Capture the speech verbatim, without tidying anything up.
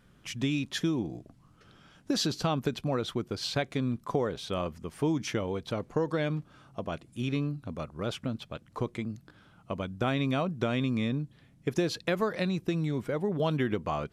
H D two. This is Tom Fitzmaurice with the second course of The Food Show. It's our program about eating, about restaurants, about cooking, about dining out, dining in. If there's ever anything you've ever wondered about,